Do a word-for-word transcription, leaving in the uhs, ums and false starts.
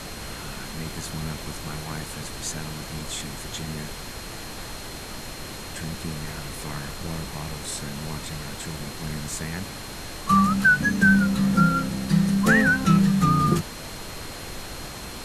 I made this one up with my wife as we sat on the beach in Virginia, drinking out of our water bottles and watching our children play in the sand.